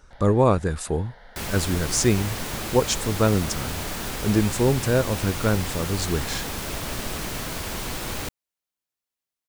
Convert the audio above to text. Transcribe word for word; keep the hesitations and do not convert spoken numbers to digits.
Barwa, therefore, as we have seen, watched for Valentine and informed her of her grandfather's wish.